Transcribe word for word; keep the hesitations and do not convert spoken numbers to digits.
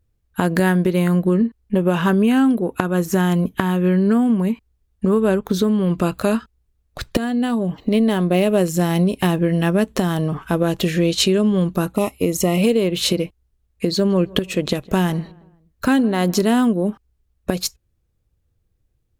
agambire ngu nibahamya ngu abazaani abiri n'omwe nibo barikuza omu mpaka kutaanaho n'enamba y'abazaani abiri na bataano abatujwekiire omu mpaka ezahererukire ez'omu Rutocho Japan kandi nagira ngu